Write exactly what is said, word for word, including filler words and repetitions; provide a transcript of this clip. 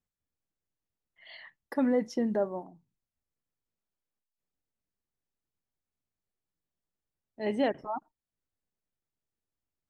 Comme la tienne d'avant. Vas-y, à toi.